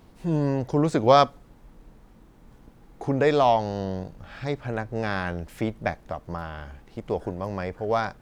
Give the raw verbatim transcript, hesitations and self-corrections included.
คุณรู้สึกว่าคุณได้ลองให้พนักงานฟีดแบ็กกลับมาที่ตัวคุณบ้างไหมเพราะว่า